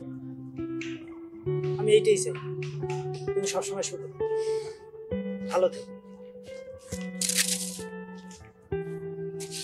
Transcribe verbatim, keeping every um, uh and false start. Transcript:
আমি এইটাই চাই, তুমি সবসময় সুখে ভালো থেকো।